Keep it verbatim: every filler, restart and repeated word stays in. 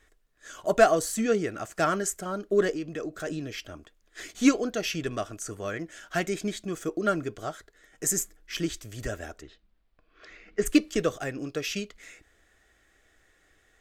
Ob er aus Syrien, Afghanistan oder eben der Ukraine stammt. Hier Unterschiede machen zu wollen, halte ich nicht nur für unangebracht, es ist schlicht widerwärtig. Es gibt jedoch einen Unterschied,